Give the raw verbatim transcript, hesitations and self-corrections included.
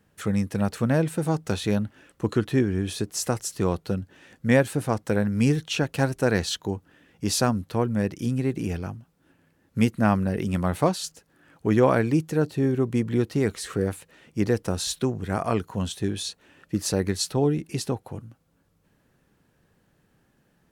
från internationell författarscen på Kulturhuset Stadsteatern med författaren Mircea Cartarescu i samtal med Ingrid Elam. Mitt namn är Ingemar Fast och jag är litteratur- och bibliotekschef i detta stora allkonsthus vid Sergels torg i Stockholm.